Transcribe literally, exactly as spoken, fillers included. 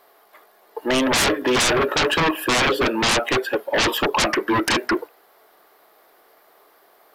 Meanwhile, the agricultural fairs and markets have also contributed to